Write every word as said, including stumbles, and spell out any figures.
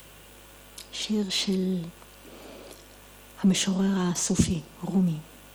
שיר של המשורר הסופי, רומי.